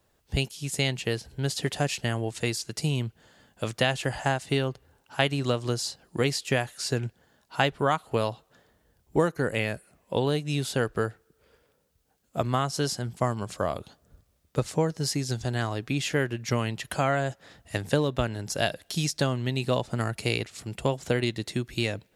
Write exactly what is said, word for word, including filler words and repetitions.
Pinky Sanchez, Mister Touchdown, will face the team of Dasher Hatfield, Heidi Lovelace, Race Jackson, Hype Rockwell, Worker Ant, Oleg the Usurper, Amasis, and Farmer Frog. Before the season finale, be sure to join Jakara and Phil Abundance at Keystone Mini Golf and Arcade from twelve thirty to two p.m.